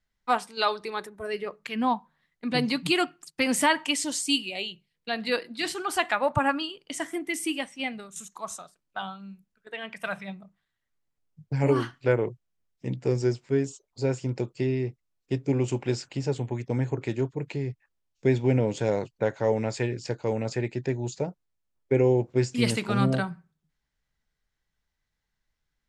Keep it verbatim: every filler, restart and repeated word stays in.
la última temporada y yo, que no. En plan, yo quiero pensar que eso sigue ahí. En plan, yo, yo eso no se acabó para mí. Esa gente sigue haciendo sus cosas. En plan, lo que tengan que estar haciendo. Claro, Buah. claro. Entonces, pues, o sea, siento que, que tú lo suples quizás un poquito mejor que yo porque, pues bueno, o sea, te acaba una serie, se acaba una serie que te gusta, pero pues Y tienes estoy con como, otra.